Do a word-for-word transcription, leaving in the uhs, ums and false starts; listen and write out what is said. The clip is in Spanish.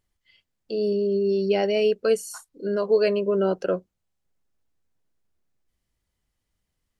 y ya de ahí pues no jugué ningún otro.